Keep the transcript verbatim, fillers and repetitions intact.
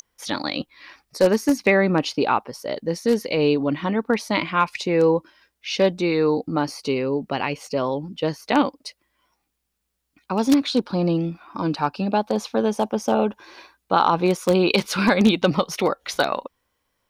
instantly. So this is very much the opposite. This is a one hundred percent have to, should do, must do, but I still just don't. I wasn't actually planning on talking about this for this episode, but obviously it's where I need the most work. So